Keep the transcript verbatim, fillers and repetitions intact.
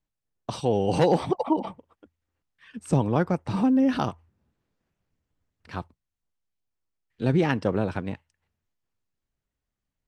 โอ้โหสองร้อยกว่าตอนเลยเหรอครับแล้วพี่อ่านจบแล้วเหรอครับเนี่ย